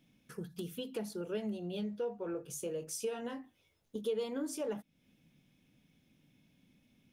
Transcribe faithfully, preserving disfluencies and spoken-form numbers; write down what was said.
justifica su rendimiento por lo que selecciona y que denuncia las